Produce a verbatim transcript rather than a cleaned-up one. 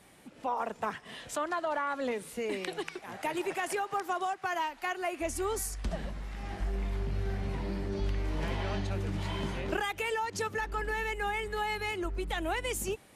importa, son adorables. Sí. Calificación, por favor, para Carla y Jesús. Raquel ocho, Flaco nueve, Noel nueve, Lupita nueve, sí.